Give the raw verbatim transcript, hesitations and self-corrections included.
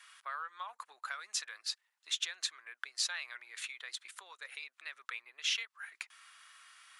By a remarkable coincidence, this gentleman had been saying only a few days before that he had never been in a shipwreck.